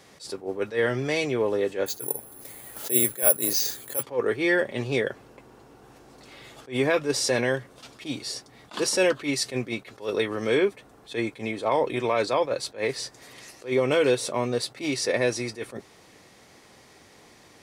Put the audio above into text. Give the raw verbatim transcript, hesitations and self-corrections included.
adjustable, but they are manually adjustable. So you've got these cup holder here and here. But you have this center piece. This center piece can be completely removed, so you can use all utilize all that space. But you'll notice on this piece it has these different